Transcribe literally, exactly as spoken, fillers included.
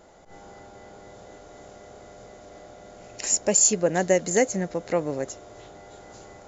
спасибо надо обязательно попробовать